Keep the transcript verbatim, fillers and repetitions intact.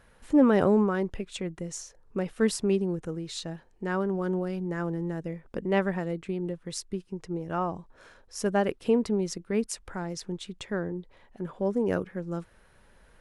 Often in my own mind pictured this, my first meeting with Alicia, now in one way, now in another, but never had I dreamed of her speaking to me at all, so that it came to me as a great surprise when she turned and, holding out her love